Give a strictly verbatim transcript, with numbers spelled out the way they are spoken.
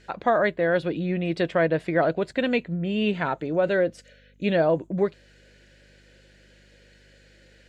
part right there is what you need to try to figure out, like, what's going to make me happy, whether it's, you know, work